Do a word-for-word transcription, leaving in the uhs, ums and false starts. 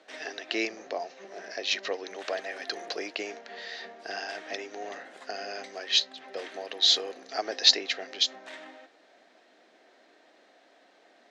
in a game. Well, as you probably know by now, I don't play game um, anymore. Um, I just build models, so I'm at the stage where I'm just